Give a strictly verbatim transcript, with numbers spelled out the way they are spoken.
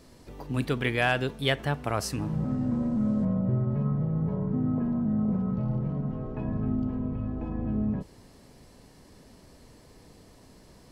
Muito obrigado e até a próxima.